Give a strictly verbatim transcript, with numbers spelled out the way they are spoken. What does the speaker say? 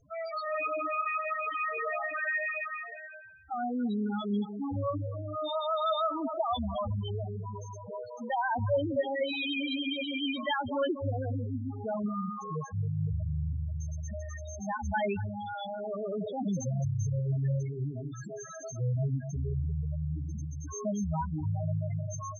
anh nằm xuống trong một ngày đã đến đây đã vui chơi trong đã bay cao trong đời không bạn